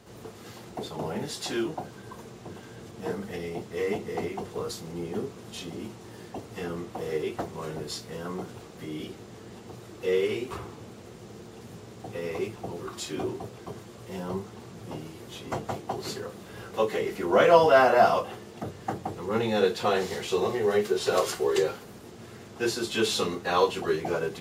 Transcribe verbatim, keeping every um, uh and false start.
So minus two M A A A plus mu G M A minus M B A A over two M B G equals zero. Okay, if you write all that out, I'm running out of time here, so let me write this out for you. This is just some algebra you got to